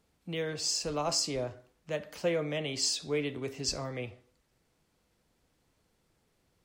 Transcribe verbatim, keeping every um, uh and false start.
near Sellasia that Cleomenes waited with his army.